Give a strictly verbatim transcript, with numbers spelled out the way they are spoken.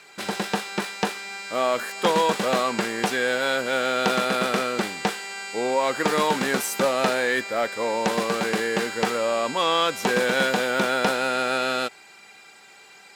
А кто там идет? У огромнистой такой громаде.